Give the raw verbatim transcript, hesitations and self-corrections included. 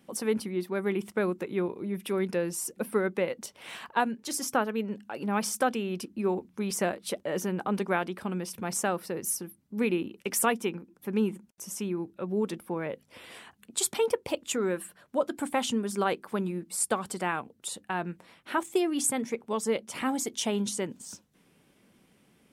Lots of interviews. We're really thrilled that you're, you've joined us for a bit. Um, just to start, I mean, you know, I studied your research as an undergrad economist myself, so it's sort of really exciting for me to see you awarded for it. Just paint a picture of what the profession was like when you started out. Um, how theory-centric was it? How has it changed since?